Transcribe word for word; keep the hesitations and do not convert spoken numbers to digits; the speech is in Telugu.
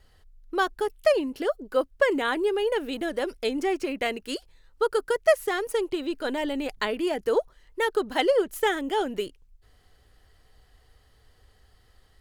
మా కొత్త ఇంట్లో గొప్ప నాణ్యమైన వినోదం ఎంజాయ్ చెయ్యటానికి ఒక కొత్త శామ్సంగ్ టీవీ కొనాలనే ఐడియాతో నాకు భలే ఉత్సాహంగా ఉంది.